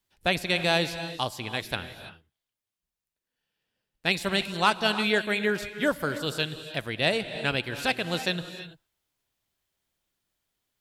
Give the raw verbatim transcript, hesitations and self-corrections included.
Thanks again, guys. I'll see you next time. Thanks for making Locked On New York Rangers your first listen every day. Now make your second listen